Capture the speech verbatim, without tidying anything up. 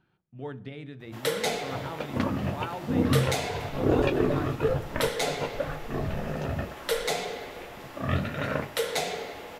more data they need or how many files they need.